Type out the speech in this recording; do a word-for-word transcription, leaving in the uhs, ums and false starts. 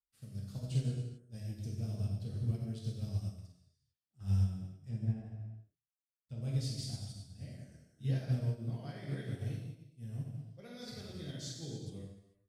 from the culture that you've developed or whoever's developed, um, and then the legacy stops there. Yeah, so, no, I agree. Right? You know, but I'm not even looking at schools or